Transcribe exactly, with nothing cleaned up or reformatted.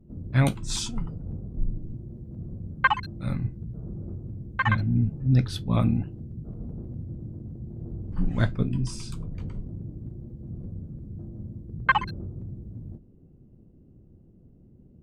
out. Um, um, next one, weapons.